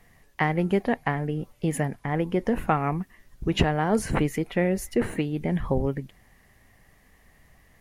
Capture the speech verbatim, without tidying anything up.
Alligator Alley is an alligator farm which allows visitors to feed and hold.